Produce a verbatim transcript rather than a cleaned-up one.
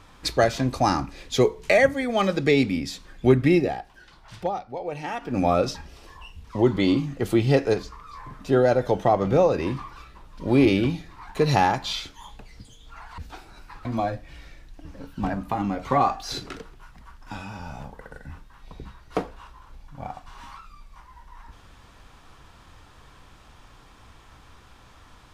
expression clown. So every one of the babies would be that. But what would happen was, would be, if we hit the theoretical probability, we could hatch. My, my find my props. Uh, where? Wow.